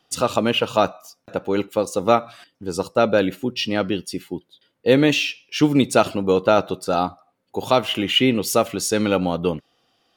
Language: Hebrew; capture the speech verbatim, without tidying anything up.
ניצחה חמש אחת את הפועל כפר סבא וזכתה באליפות שנייה ברציפות. אמש שוב ניצחנו באותה התוצאה, כוכב שלישי נוסף לסמל המועדון.